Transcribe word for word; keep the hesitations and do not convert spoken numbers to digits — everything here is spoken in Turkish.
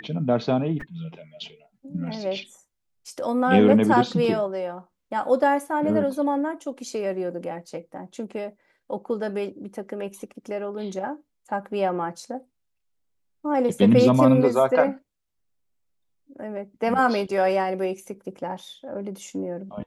Canım dershaneye gittim zaten ben sonra. Üniversite Evet. için. İşte onlarla Evrenebilirsin takviye ki. oluyor. Ya o dershaneler o Evet. zamanlar çok işe yarıyordu gerçekten. Çünkü okulda bir, bir takım eksiklikler olunca takviye amaçlı. Maalesef Benim zamanımda eğitimimizde zaten evet devam evet. ediyor yani bu eksiklikler. Öyle düşünüyorum. Aynen.